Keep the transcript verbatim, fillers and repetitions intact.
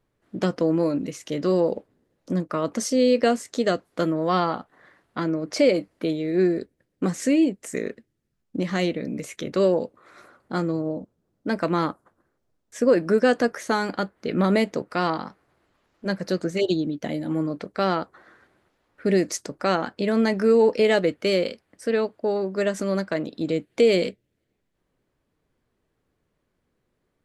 だと思うんですけど、なんか私が好きだったのは、あの、チェーっていう、まあ、スイーツに入るんですけど、あの、なんかまあ、すごい具がたくさんあって、豆とか、なんかちょっとゼリーみたいなものとか、フルーツとか、いろんな具を選べて、それをこうグラスの中に入れて、